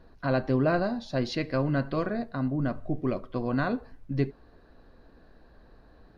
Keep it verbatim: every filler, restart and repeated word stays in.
A la teulada s'aixeca una torre amb una cúpula octogonal de